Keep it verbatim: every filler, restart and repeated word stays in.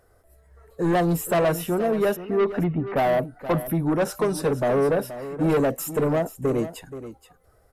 La instalación había sido criticada por figuras conservadoras y de la extrema derecha.